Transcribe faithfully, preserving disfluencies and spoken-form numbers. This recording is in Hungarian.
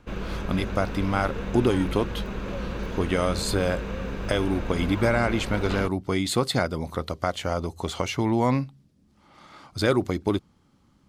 A néppárti már oda jutott, hogy az európai liberális, meg az európai szociáldemokrata pártcsaládokhoz hasonlóan az európai politikai